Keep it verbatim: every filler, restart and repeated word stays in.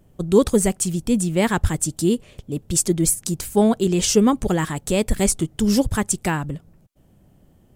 D'autres activités d'hiver à pratiquer, les pistes de ski de fond et les chemins pour la raquette restent toujours praticables.